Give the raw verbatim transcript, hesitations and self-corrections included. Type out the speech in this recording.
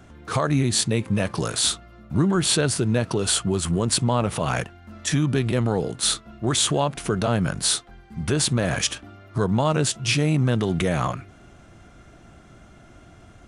Cartier snake necklace. Rumor says the necklace was once modified. Two big emeralds were swapped for diamonds. This matched her modest J. Mendel gown.